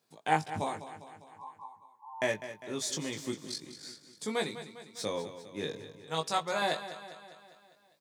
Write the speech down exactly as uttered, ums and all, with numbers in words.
After party had it was too many frequencies. Too many. So yeah. And on top of that,